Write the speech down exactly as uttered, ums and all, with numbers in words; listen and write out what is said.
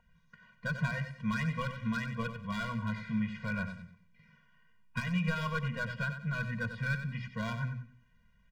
Das heißt, mein Gott, mein Gott, warum hast du mich verlassen? Einige aber, die da standen, als sie das hörten, die sprachen,